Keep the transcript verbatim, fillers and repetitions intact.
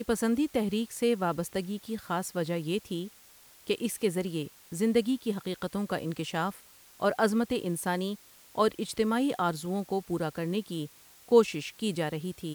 پسندی تحریک سے وابستگی کی خاص وجہ یہ تھی کہ اس کے ذریعے زندگی کی حقیقتوں کا انکشاف اور عظمت انسانی اور اجتماعی آرزوئوں کو پورا کرنے کی کوشش کی جا رہی تھی۔